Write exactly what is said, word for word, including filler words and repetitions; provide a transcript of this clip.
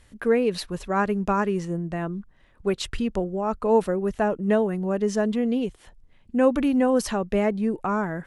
graves with rotting bodies in them, which people walk over without knowing what is underneath. Nobody knows how bad you are,